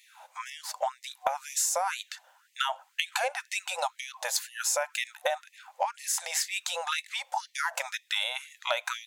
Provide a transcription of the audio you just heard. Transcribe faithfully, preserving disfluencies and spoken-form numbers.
move on the other side. Now, I'm kind of thinking about this for a second, and honestly speaking, like, people back in the day, like our